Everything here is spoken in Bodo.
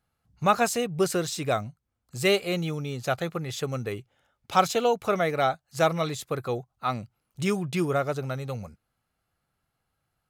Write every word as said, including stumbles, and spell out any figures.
माखासे बोसोर सिगां जे एन इउनि जाथायफोरनि सोमोन्दै फारसेल' फोरमायग्रा जार्नालिस्टफोरखौ आं दिउ-दिउ रागा जोंनानै दंमोन!